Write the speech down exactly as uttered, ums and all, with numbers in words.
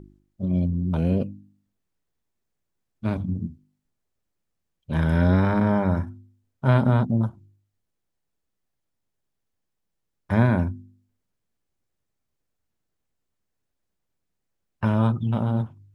อืมเหมือนอืมอ่าอ่าอ่าอ่าอ่าอ่าอ่า